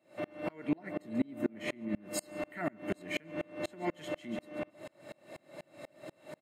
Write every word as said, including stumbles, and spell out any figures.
I would like to leave the machine in its current position, so I'll just cheat.